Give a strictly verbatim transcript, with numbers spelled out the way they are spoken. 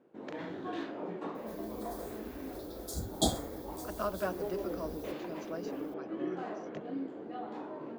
I thought about the difficulties in translation of my drawings.